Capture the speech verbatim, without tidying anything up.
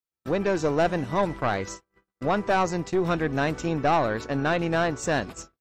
Windows eleven Home price, one thousand two hundred nineteen dollars and ninety-nine cents.